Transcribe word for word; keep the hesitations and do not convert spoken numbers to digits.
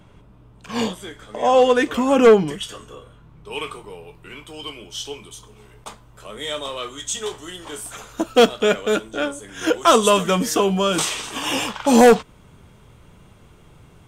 Oh, they caught him! I love them so much. Oh!